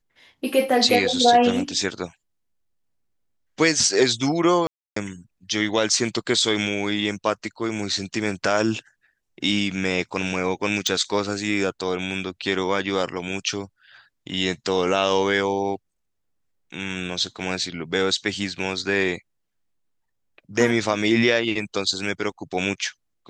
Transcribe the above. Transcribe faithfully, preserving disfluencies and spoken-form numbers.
¿Y qué tal te Sí, ha eso es ido totalmente ahí? cierto. Pues es duro. em, Yo igual siento que soy muy empático y muy sentimental y me conmuevo con muchas cosas y a todo el mundo quiero ayudarlo mucho y en todo lado veo, mm, no sé cómo decirlo, veo espejismos de, de mi Ok. familia y entonces me preocupo mucho.